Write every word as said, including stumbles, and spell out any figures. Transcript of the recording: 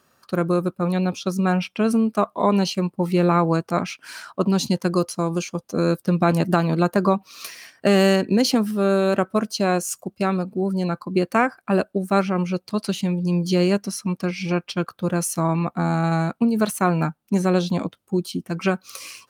które były wypełnione przez mężczyzn, to one się powielały też odnośnie tego, co wyszło w tym badaniu. Dlatego my się w raporcie skupiamy głównie na kobietach, ale uważam, że to, co się w nim dzieje, to są też rzeczy, które są uniwersalne, niezależnie od płci. Także